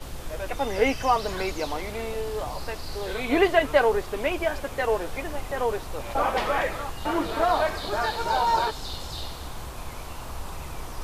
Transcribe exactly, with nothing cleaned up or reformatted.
Ik heb een hekel aan de media, man. Jullie, uh, altijd, uh, jullie zijn terroristen. Media is de terrorist. Jullie zijn terroristen.